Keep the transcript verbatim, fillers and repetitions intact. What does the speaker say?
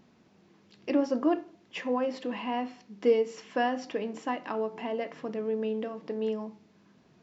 IT was A good choice to have this first to incite our palate for the remainder of the meal